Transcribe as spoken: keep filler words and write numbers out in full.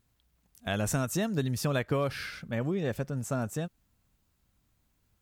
À la centième de l'émission La Coche. Ben oui, elle a fait une centième.